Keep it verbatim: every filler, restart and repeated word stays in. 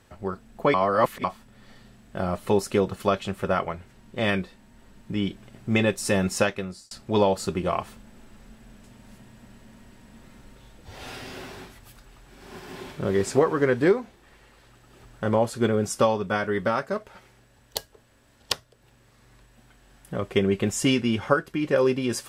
we're quite far off uh, full-scale deflection for that one. And the minutes and seconds will also be off. Okay, so what we're going to do, I'm also going to install the battery backup. Okay, and we can see the heartbeat L E D is